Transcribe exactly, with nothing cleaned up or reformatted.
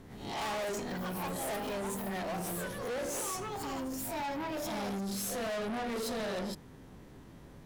hours and then seconds, and that was this. And so in order to, and so in order to